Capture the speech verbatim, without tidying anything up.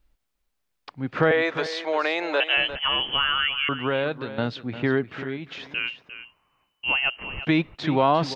We pray this morning that as your word read and as we hear it preached, speak to us